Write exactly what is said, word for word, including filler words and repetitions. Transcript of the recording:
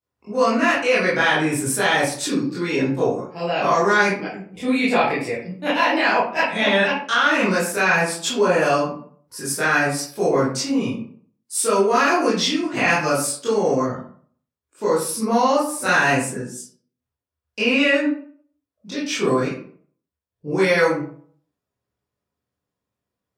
Well, not everybody's a size two, three, and four. Hello. All right? Who are you talking to? No. And I'm a size twelve to size fourteen. So why would you have a store for small sizes in Detroit where